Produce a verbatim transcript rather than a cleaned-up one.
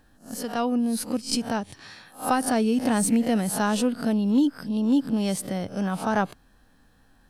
Să dau un scurt citat. Fața ei transmite mesajul că nimic, nimic nu este în afara